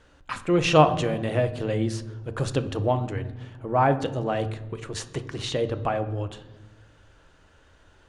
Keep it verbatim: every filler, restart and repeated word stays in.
After a short journey, Hercules, accustomed to wandering, arrived at the lake, which was thickly shaded by a wood.